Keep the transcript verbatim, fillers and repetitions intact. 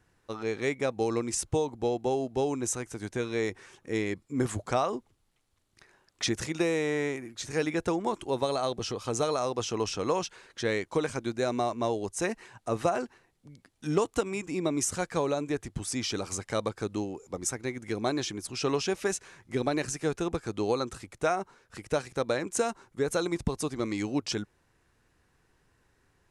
רגע, בואו לא נספוג, בואו בואו, בואו נשחק קצת יותר אה, אה, מבוקר. כשהתחיל, כשהתחיל ליגת האומות, הוא עבר לארבע, חזר ל-ארבע שלוש שלוש, כשכל אחד יודע מה, מה הוא רוצה, אבל לא תמיד עם המשחק ההולנדי הטיפוסי של החזקה בכדור. במשחק נגד גרמניה, שהם ניצחו שלוש אפס, גרמניה החזיקה יותר בכדור. הולנד חיכתה, חיכתה, חיכתה באמצע, ויצאה למתפרצות עם המהירות של